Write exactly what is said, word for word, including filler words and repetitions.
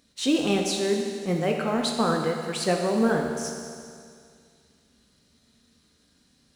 She answered, and they corresponded for several months.